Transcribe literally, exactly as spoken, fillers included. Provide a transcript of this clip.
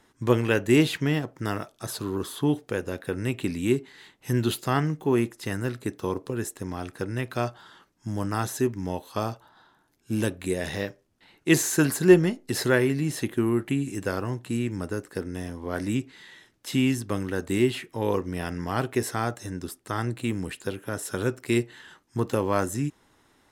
بنگلہ دیش میں اپنا اثر و رسوخ پیدا کرنے کے لیے ہندوستان کو ایک چینل کے طور پر استعمال کرنے کا مناسب موقع لگ گیا ہے۔ اس سلسلے میں اسرائیلی سیکیورٹی اداروں کی مدد کرنے والی چیز بنگلہ دیش اور میانمار کے ساتھ ہندوستان کی مشترکہ سرحد کے متوازی